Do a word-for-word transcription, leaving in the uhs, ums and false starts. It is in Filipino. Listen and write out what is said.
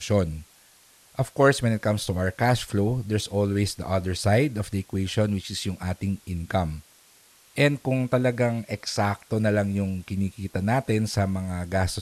option. Of course, when it comes to our cash flow, there's always the other side of the equation, which is yung ating income. And kung talagang eksakto na lang yung kinikita natin sa mga gastos